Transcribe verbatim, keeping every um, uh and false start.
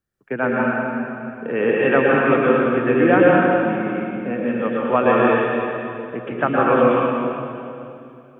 que eran, eh, era un núcleo de hospitalería en los cuales, eh, quitándolos